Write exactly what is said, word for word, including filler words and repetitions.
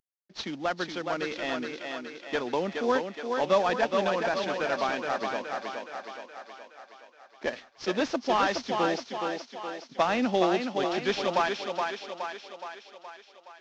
to leverage their money and, and get a loan for it, although I definitely know investors that are buying car results. Okay, so this applies to both buy and hold, like traditional buy and hold.